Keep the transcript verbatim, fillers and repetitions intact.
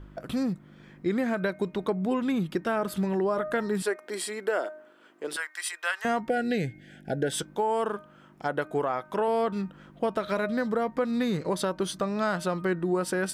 Hmm, ini ada kutu kebul nih. Kita harus mengeluarkan insektisida. Insektisidanya apa nih? Ada skor, ada kurakron. Wah, takarannya berapa nih? Oh, satu setengah sampai dua cc.